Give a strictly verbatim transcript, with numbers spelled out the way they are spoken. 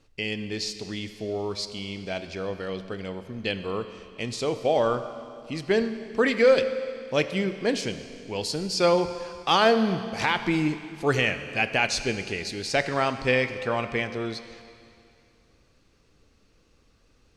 in this three four scheme that Ejiro Evero is bringing over from Denver. And so far, he's been pretty good, like you mentioned, Wilson. So I'm happy for him that that's been the case. He was a second-round pick, the Carolina Panthers